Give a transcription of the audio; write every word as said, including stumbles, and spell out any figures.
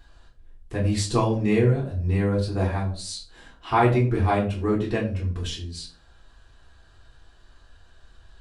Then he stole nearer and nearer to the house, hiding behind rhododendron bushes.